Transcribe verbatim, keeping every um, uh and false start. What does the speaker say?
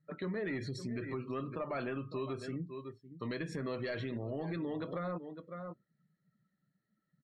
É que eu mereço, assim, eu mereço, depois do ano trabalhando todo, trabalhando assim, todo, assim, tô merecendo uma viagem longa e longa pra, longa pra